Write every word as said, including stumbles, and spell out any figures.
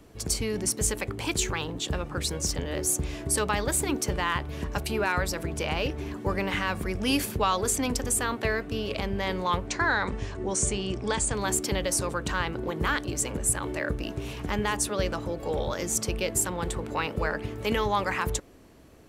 to the specific pitch range of a person's tinnitus. So by listening to that a few hours every day, we're going to have relief while listening to the sound therapy, and then long term, we'll see less and less tinnitus over time when not using the sound therapy. And that's really the whole goal, is to get someone to a point where they no longer have to